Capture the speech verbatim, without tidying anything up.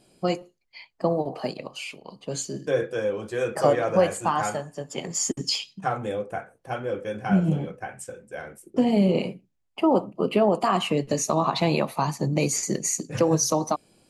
会跟我朋友说，就是对对，我觉得重可能会要的还是他发生这件事情。他没有坦，他没有跟他的朋友嗯，坦诚这样子。对，就我我觉得我大学的时候好像也有发生类似的事，就我周遭。